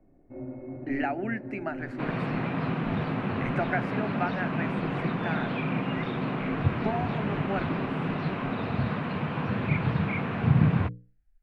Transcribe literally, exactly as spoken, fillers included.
la última resurrección. En esta ocasión van a resucitar todos los muertos